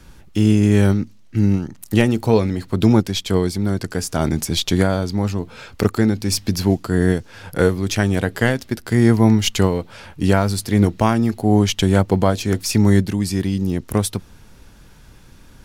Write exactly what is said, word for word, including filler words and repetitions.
І я ніколи не міг подумати, що зі мною таке станеться, що я зможу прокинутись під звуки влучання ракет під Києвом, що я зустріну паніку, що я побачу, як всі мої друзі рідні просто